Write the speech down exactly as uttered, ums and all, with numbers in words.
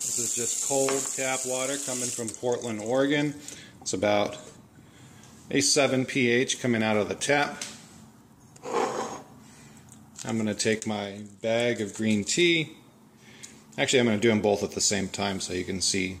This is just cold tap water coming from Portland, Oregon. It's about a seven pH coming out of the tap. I'm going to take my bag of green tea. Actually, I'm going to do them both at the same time so you can see